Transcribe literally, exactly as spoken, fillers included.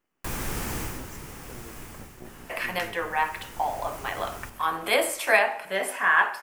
kind of direct all of my look. On this trip, this hat